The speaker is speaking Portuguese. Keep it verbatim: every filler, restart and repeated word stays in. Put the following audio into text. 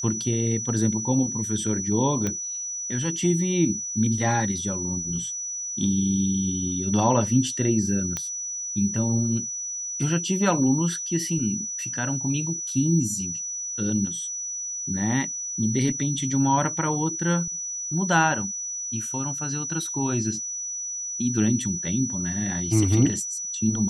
Porque, por exemplo, como professor de yoga, eu já tive milhares de alunos e eu dou aula há vinte e três anos. Então, eu já tive alunos que, assim, ficaram comigo quinze anos, né? E, de repente, de uma hora para outra, mudaram e foram fazer outras coisas. E durante um tempo, né? Aí você fica Uhum. se sentindo